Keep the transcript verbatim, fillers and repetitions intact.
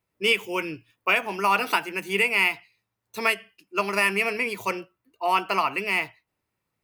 นี่คุณปล่อยให้ผมรอตั้งสามสิบนาทีได้ไงทำไมโรงแรมนี้มันไม่มีคนออนตลอดหรือไง